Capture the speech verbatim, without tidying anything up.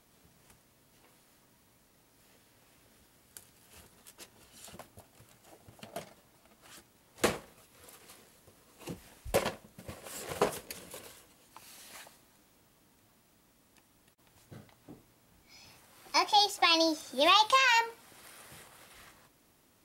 Okay, Spiny, here I come.